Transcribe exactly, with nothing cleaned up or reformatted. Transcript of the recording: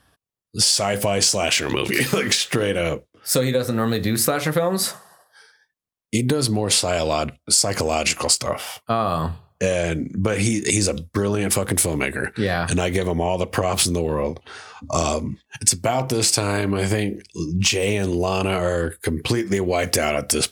sci-fi slasher movie, like straight up. So he doesn't normally do slasher films? He does more psycholo- psychological stuff. Oh. And but he he's a brilliant fucking filmmaker. Yeah. And I give him all the props in the world. Um, it's about this time, I think Jay and Lana are completely wiped out at this